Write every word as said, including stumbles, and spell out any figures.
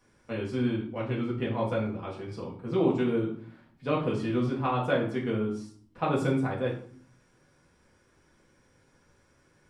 那也是完全就是偏好站着打的选手。可是我觉得比较可惜的就是他在这个他的身材在